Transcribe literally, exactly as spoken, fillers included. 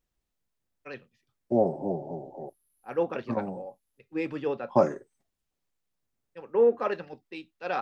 られるんですよ。おうおうおうあローカルしてたのを、ウェーブ上だった、はい、でもローカルで持っていったら